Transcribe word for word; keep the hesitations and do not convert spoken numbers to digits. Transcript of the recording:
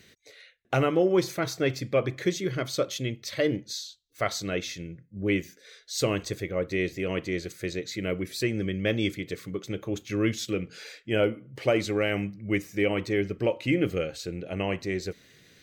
And I'm always fascinated by, because you have such an intense fascination with scientific ideas, the ideas of physics. You know, we've seen them in many of your different books. And of course, Jerusalem, you know, plays around with the idea of the block universe and, and ideas of